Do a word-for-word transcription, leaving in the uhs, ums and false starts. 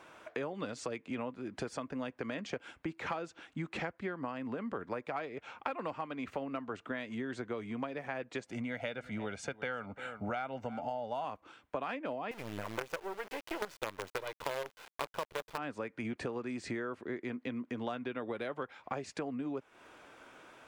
illness, like, you know, to something like dementia, because you kept your mind limbered. Like, I I don't know how many phone numbers, Grant, years ago you might have had just in your head if you were to sit there and rattle them all off. But I know I knew numbers that were ridiculous numbers that I called a couple of times, like the utilities here in, in, in London or whatever. I still knew what